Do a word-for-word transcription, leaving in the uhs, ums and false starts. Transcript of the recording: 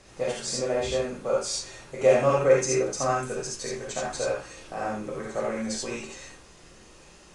the actual simulation, but again, not a great deal of time for this particular chapter um, that we're covering this week.